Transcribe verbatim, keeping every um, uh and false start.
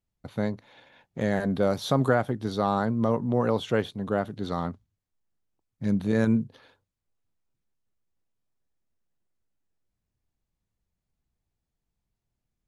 thing, and uh, some graphic design, more, more illustration than graphic design. And then